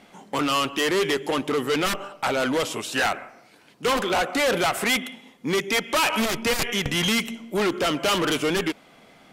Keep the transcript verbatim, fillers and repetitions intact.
On a enterré des contrevenants à la loi sociale. Donc la terre d'Afrique n'était pas une terre idyllique où le tam-tam résonnait de...